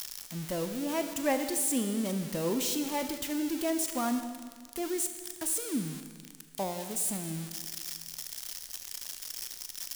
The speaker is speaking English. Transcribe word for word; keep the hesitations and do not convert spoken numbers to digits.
And though he had dreaded a scene, and though she had determined against one, there was a scene all the same.